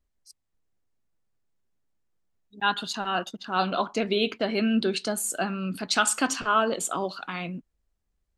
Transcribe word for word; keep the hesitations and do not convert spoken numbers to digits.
Ja, total, total. Und auch der Weg dahin durch das ähm, Francesca-Tal ist auch ein